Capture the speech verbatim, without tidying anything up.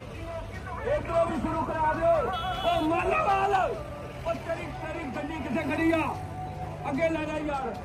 इधरों भी शुरू करा दो ओ माला वाल ओ तेरी तेरी गड्डी किथे खड़ी आ अगे ले जा यार।